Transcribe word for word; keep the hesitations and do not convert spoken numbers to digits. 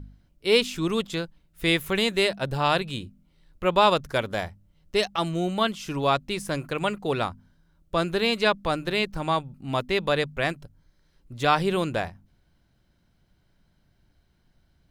एह् शुरू च फेफड़ें दे अधार गी प्रभावत करदा ऐ ते अमूमन शुरुआती संक्रमण कोला पंदरें जां पंदरें थमां मते ब'रें परैंत्त जाहिर होंदा ऐ।